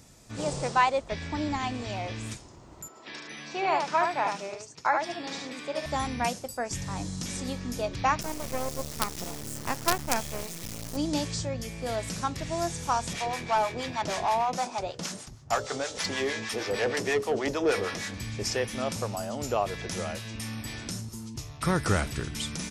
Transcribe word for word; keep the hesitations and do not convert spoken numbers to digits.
He has provided for twenty-nine years. Here at Car Crackers, our technicians get it done right the first time, so you can get back on the road with confidence. At Car Crackers, we make sure you feel as comfortable as possible while we handle all the headaches. Our commitment to you is that every vehicle we deliver is safe enough for my own daughter to drive. Car Crafters.